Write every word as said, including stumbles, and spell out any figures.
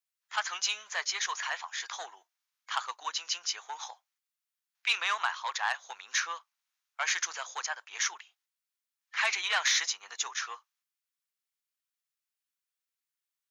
他曾经在接受采访时透露，他和郭晶晶结婚后，并没有买豪宅或名车，而是住在霍家的别墅里，开着一辆十几年的旧车。